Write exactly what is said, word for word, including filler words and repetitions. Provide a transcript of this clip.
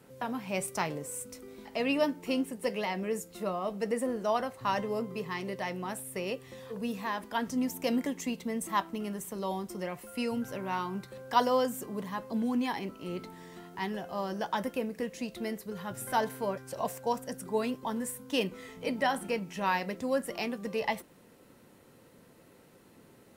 I'm a hairstylist. Everyone thinks it's a glamorous job, but there's a lot of hard work behind it, I must say. We have continuous chemical treatments happening in the salon, so there are fumes around. Colors would have ammonia in it, and uh, the other chemical treatments will have sulfur. So of course it's going on the skin. It does get dry, but towards the end of the day, I